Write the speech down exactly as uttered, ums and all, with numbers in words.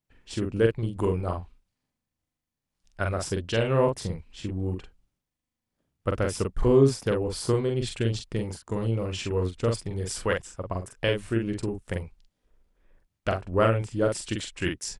she would let me go now. And as a general thing, she would. But I suppose there were so many strange things going on, she was just in a sweat about every little thing that weren't yardstick streets.